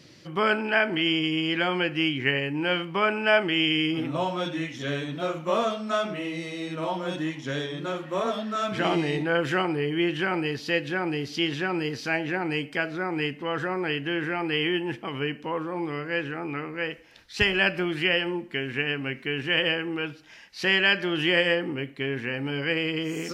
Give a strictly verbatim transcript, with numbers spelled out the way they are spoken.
Bon ami, l'on me dit que j'ai neuf bon amis. L'on me dit que j'ai neuf bon amis. L'on me dit que j'ai neuf bon amis. J'en ai neuf, j'en ai huit, j'en ai sept, j'en ai six, j'en ai cinq, j'en ai quatre, j'en ai trois, j'en ai deux, j'en ai une, j'en veux pas, j'en aurai, j'en aurai. C'est la douzième que j'aime, que j'aime. C'est la douzième que j'aimerais.